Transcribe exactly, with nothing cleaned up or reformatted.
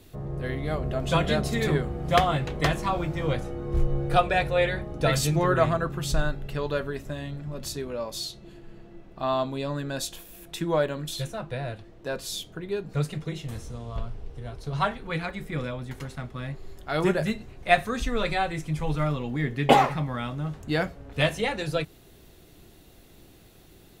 There you go. Dungeon, Dungeon two. two. Done. That's how we do it. Come back later. Dungeon Explored three. one hundred percent. Killed everything. Let's see what else. Um, we only missed two items. That's not bad. That's pretty good. Those completionists will uh, get out. So how did you, wait? How did you feel? That was your first time playing. I would. Did, did, at first you were like, ah, these controls are a little weird. Did they come around though? Yeah. That's yeah. There's like.